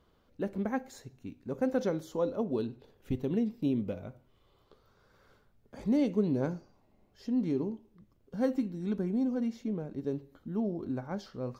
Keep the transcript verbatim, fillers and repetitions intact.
لكن بعكس هيك لو كنت ترجع للسؤال الأول في تمرين اثنين باء، احنا قلنا شو نديرو؟ هذه تقلبها يمين وهذه شمال. إذا كلو العشرة